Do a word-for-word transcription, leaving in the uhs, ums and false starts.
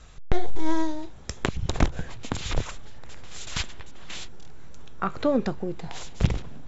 А кто он такой-то?